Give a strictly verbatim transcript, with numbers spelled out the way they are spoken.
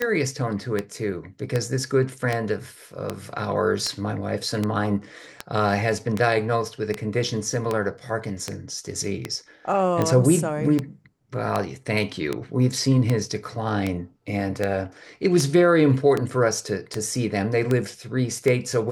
serious tone to it too, because this good friend of, of ours, my wife's and mine, uh, has been diagnosed with a condition similar to Parkinson's disease. And Oh, so I'm we we sorry. well, thank you. We've seen his decline, and uh, it was very important for us to to see them. They live three states away.